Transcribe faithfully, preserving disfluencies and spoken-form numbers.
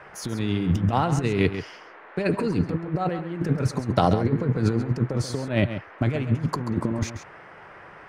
di base per così, per non dare niente per scontato, perché poi penso che molte persone magari dicono di conoscere